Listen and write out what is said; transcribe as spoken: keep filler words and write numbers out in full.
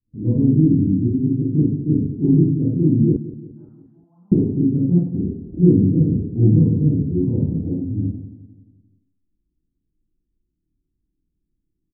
Det var från brittiska kuster och ryska floder. Årstidsattacker plundrade och mördade lokalbefolkningen.